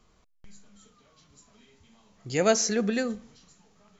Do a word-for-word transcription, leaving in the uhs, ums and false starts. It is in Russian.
я вас люблю